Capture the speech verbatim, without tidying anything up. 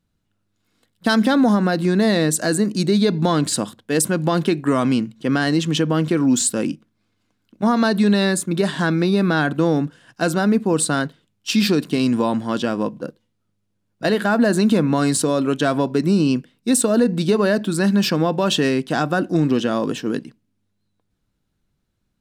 کم کم محمد یونس از این ایده یه بانک ساخت به اسم بانک گرامین که معنیش میشه بانک روستایی. محمد یونس میگه همه مردم از من میپرسن چی شد که این وام ها جواب داد. ولی قبل از اینکه ما این سوال رو جواب بدیم یه سوال دیگه باید تو ذهن شما باشه که اول اون رو جوابشو بدیم.